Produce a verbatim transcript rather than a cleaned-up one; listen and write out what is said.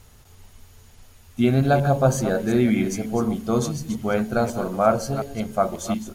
Tienen la capacidad de dividirse por mitosis y pueden transformarse en fagocitos.